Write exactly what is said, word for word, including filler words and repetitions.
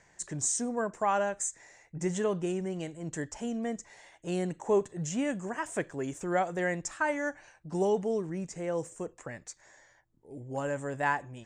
consumer products, digital gaming and entertainment, and, quote, geographically throughout their entire global retail footprint. Whatever that means.